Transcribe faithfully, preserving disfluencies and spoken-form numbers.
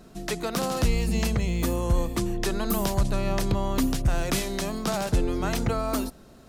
They cannot easy me, oh. They don't know what I am on. I remember, they don't mind us.